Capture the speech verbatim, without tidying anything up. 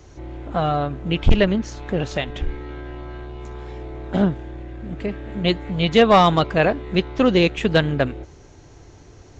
uh, Nithila means crescent. Okay, Nijawamakara Vitrudekshu Dandam.